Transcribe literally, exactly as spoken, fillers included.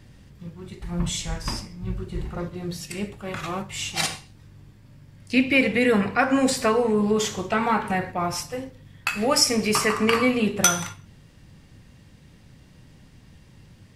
Не будет вам счастья, не будет проблем с лепкой вообще. Теперь берем одну столовую ложку томатной пасты, восемьдесят миллилитров.